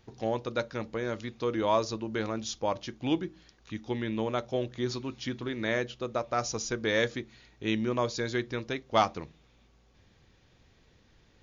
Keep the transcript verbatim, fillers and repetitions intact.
por conta da campanha vitoriosa do Uberlândia Esporte Clube, que culminou na conquista do título inédito da Taça C B F em mil novecentos e oitenta e quatro.